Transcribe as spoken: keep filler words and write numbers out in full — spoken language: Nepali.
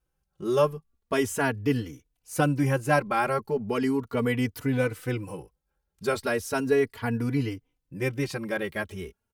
लभ, पैसा, डिल्ली सन् दुई हजार बाह्रको बलिउड कमेडी थ्रिलर फिल्म हो जसलाई सञ्जय खान्डुरीले निर्देशन गरेका थिए।